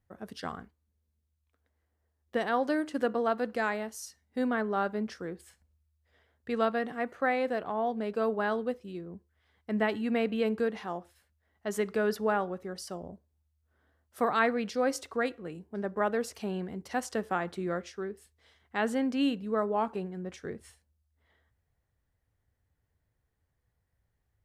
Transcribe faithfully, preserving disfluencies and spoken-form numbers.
of John. The elder to the beloved Gaius, whom I love in truth. Beloved, I pray that all may go well with you, and that you may be in good health, as it goes well with your soul. For I rejoiced greatly when the brothers came and testified to your truth, as indeed you are walking in the truth.